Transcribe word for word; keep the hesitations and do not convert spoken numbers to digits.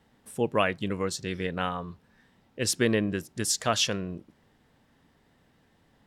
Fulbright University Vietnam, it's been in the discussion